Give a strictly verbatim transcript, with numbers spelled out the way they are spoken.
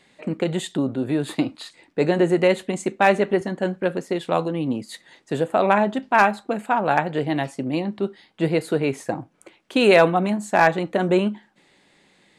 Técnica de estudo, viu, gente? Pegando as ideias principais e apresentando para vocês logo no início. Ou seja, falar de Páscoa é falar de renascimento, de ressurreição, que é uma mensagem também